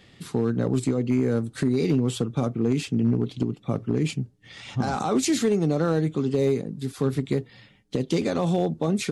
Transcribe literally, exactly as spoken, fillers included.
for, and that was the idea of creating was sort of population and knew what to do with the population. Huh. Uh, I was just reading another article today, before I forget, that they got a whole bunch